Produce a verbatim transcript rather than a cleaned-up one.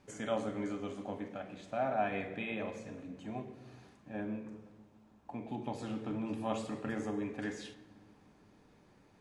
Agradecer aos organizadores do convite para aqui estar, à A E P, ao C N vinte e um. Um, concluo que não seja para nenhum de vós surpresa o interesse